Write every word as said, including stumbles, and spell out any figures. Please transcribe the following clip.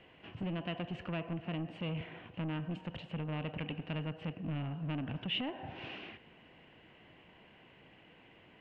zde na této tiskové konferenci pana místopředsedu vlády pro digitalizaci Ivana Bartoše.